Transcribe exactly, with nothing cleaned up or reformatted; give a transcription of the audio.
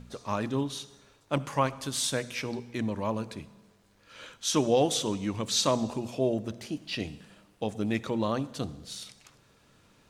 to idols and practice sexual immorality. So also you have some who hold the teaching of the Nicolaitans.